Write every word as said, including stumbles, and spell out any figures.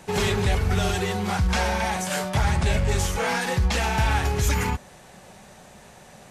When that blood in my eyes, partner, it's ride or die.